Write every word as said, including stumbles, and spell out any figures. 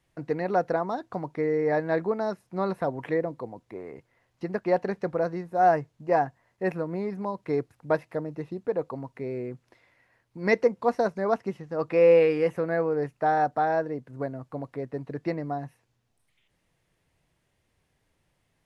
mantener la trama, como que en algunas no las aburrieron, como que siento que ya tres temporadas dices, ay, ya, es lo mismo, que pues, básicamente sí, pero como que meten cosas nuevas que dices, ok, eso nuevo está padre, y pues bueno, como que te entretiene más.